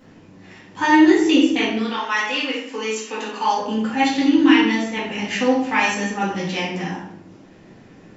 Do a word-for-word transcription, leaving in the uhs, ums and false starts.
Parliament sits at noon on Monday with police protocol in questioning minors and petrol prices on the agenda